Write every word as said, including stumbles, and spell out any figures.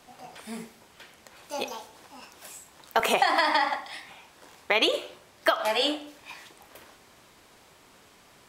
Okay. Ready? Go. Ready?